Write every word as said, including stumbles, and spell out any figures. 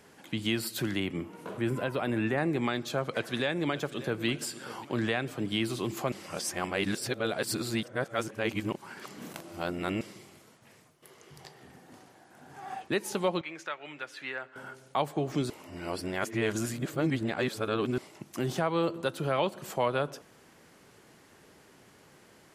wie Jesus zu leben. Wir sind also eine Lerngemeinschaft, als wir Lerngemeinschaft unterwegs und lernen von Jesus und von Letzte Woche ging es darum, dass wir aufgerufen sind. Ich habe dazu herausgefordert,